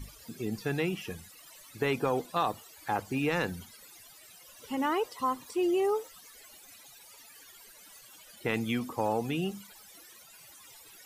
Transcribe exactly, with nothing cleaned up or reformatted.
Intonation. They go up at the end. Can I talk to you? Can you call me?